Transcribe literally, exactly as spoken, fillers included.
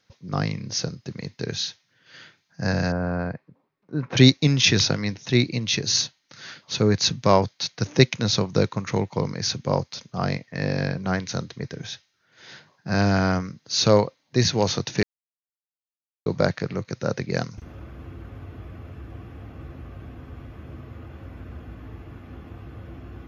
nine centimeters. Uh, three inches, I mean three inches. So it's about, the thickness of the control column is about nine, uh, nine centimeters. Um, so this was at fifty. Go back and look at that again.